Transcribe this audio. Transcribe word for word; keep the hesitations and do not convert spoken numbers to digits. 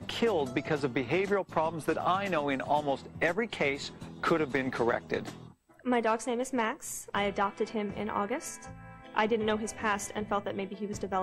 killed because of behavioral problems that I know in almost every case could have been corrected. My dog's name is Max. I adopted him in August. I didn't know his past and felt that maybe he was developing